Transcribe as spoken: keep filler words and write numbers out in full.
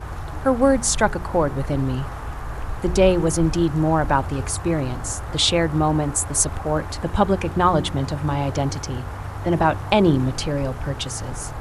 Her words struck a chord within me. The day was indeed more about the experience, the shared moments, the support, the public acknowledgement of my identity, than about any material purchases.